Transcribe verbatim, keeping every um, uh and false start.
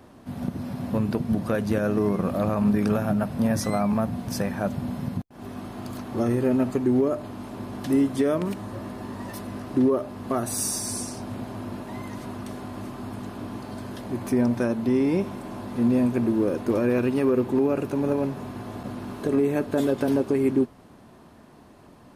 untuk buka jalur. Alhamdulillah anaknya selamat, sehat. Lahir anak kedua di jam dua pas. Itu yang tadi, ini yang kedua. Tuh ari-arinya baru keluar teman-teman. Terlihat tanda-tanda kehidupan.